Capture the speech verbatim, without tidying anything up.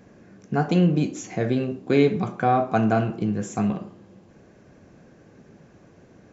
nothing beats having Kueh Bakar Pandan in the summer